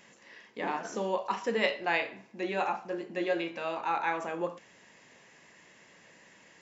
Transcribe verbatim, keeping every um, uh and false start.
ya so after that like the year after the year later I I was like work